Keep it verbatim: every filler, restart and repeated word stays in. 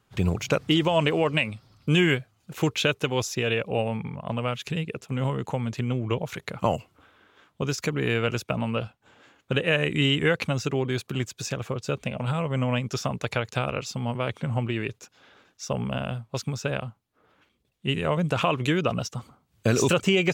Nordstedt. I vanlig ordning. Nu fortsätter vår serie om andra världskriget och nu har vi kommit till Nordafrika. Ja. Och det ska bli väldigt spännande. För det är, i öknen så råder just lite speciella förutsättningar. Och här har vi några intressanta karaktärer som har verkligen har blivit som, eh, vad ska man säga, jag vet inte, halvgudar nästan. Eller upp, strategiska